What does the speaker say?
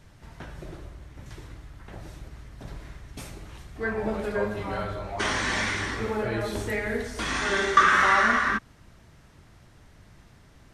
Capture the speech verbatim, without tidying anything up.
Where do we want to go? You guys on you want to go upstairs or at the bottom?